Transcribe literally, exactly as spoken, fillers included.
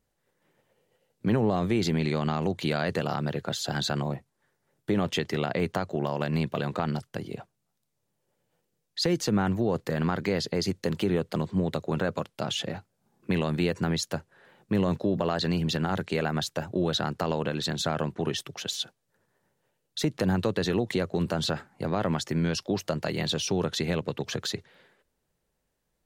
Minulla on viisi miljoonaa lukijaa Etelä-Amerikassa, hän sanoi. Pinochetilla ei takulla ole niin paljon kannattajia. Seitsemään vuoteen Marquez ei sitten kirjoittanut muuta kuin reportaaseja. Milloin Vietnamista, milloin kuubalaisen ihmisen arkielämästä U S A:n taloudellisen saaron puristuksessa. Sitten hän totesi lukijakuntansa ja varmasti myös kustantajiensa suureksi helpotukseksi,